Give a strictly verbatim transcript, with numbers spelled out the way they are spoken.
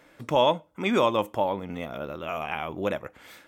Paul. I mean, we all love Paul and yeah, uh, whatever.